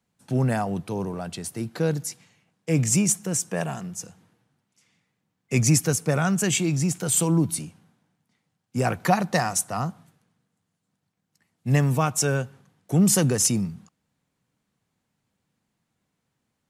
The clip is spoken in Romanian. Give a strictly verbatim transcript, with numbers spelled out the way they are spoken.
spune autorul acestei cărți, există speranță. Există speranță și există soluții. Iar cartea asta ne învață cum să găsim